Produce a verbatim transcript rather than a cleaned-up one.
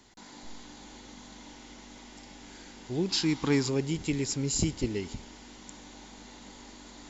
лучшие производители смесителей